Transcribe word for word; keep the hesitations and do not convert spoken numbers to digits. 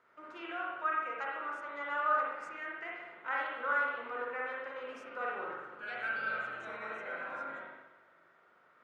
Tranquilo, porque tal como ha señalado el presidente, ahí no hay involucramiento ilícito alguno.